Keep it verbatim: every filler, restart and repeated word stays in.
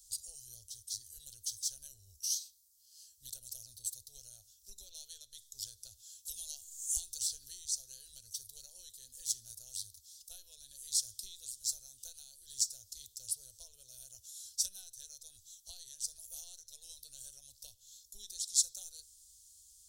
ohjaukseksi, ymmärrykseksi ja neuvoksi, mitä mä tahdon tuosta tuoda. Ja rukoillaan vielä pikkusen, että Jumala antaisi sen viisauden ja ymmärryksen tuoda oikein esiin näitä asioita. Taivaallinen Isä, kiitos, me saadaan tänään ylistää, kiittää sua ja palvella, Herra. Sä näet, Herra, ton aiheensa vähän arkaluontoinen, Herra, mutta kuitenkin sä tahdot